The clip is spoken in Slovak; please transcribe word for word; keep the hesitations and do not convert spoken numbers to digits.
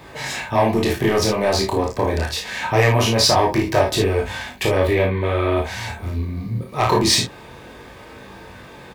A on bude v prirodzenom jazyku odpovedať. A je možné sa ho pýtať, čo ja viem, ako by si